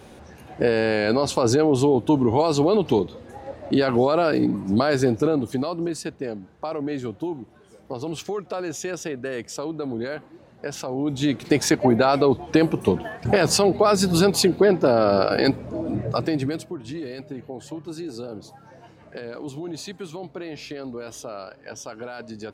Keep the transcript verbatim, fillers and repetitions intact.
É, nós fazemos o Outubro Rosa o ano todo. E agora, mais entrando no final do mês de setembro para o mês de outubro, nós vamos fortalecer essa ideia que saúde da mulher é saúde que tem que ser cuidada o tempo todo. É, são quase duzentos e cinquenta atendimentos por dia, entre consultas e exames. É, os municípios vão preenchendo essa, essa grade de